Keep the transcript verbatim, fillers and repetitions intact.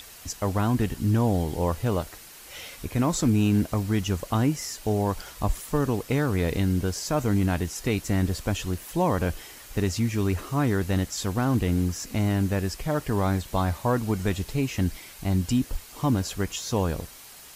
a rounded knoll or hillock. It can also mean a ridge of ice or a fertile area in the southern United States and especially Florida that is usually higher than its surroundings and that is characterized by hardwood vegetation and deep humus-rich soil.